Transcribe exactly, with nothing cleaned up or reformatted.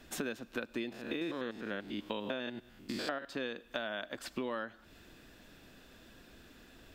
so this, that the internet is for internet people, and you start to uh, explore